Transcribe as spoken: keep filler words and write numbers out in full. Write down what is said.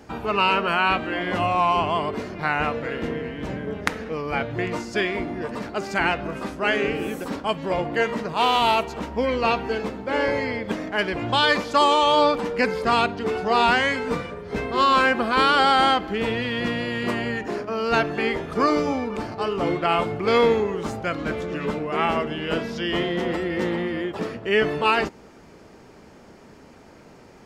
But I'm happy, oh, happy. Let me sing a sad refrain of broken hearts who loved in vain. And if my soul can start to crying, I'm happy. Let me croon a low-down blues that lifts you out of your seat. If my